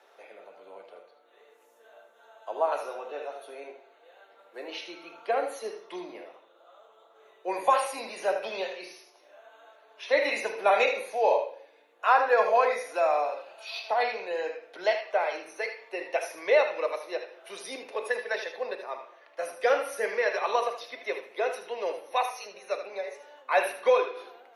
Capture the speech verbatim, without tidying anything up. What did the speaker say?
Det hele hat bedeutet. Allah Azza wa Jalla sagt zu ihm, wenn ich dir die ganze Dunya und was in dieser Dunya ist, stell dir diesen Planeten vor, alle Häuser, Steine, Blätter, Insekten, das Meer, oder was wir zu sieben Prozent vielleicht erkundet haben, das ganze Meer, der Allah sagt, ich gebe dir die ganze Dunya und was in dieser Dunya ist, als Gold.